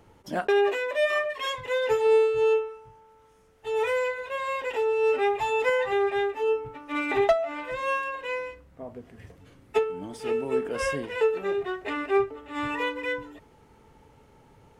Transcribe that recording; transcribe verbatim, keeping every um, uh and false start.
Ja. Nossa, boa e cacete.